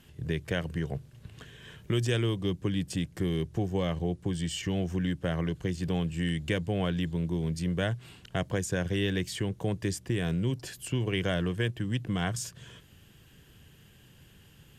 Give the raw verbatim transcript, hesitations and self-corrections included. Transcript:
des carburants. Le dialogue politique pouvoir-opposition voulu par le président du Gabon, Ali Bongo Ondimba, après sa réélection contestée en août, s'ouvrira le vingt-huit mars.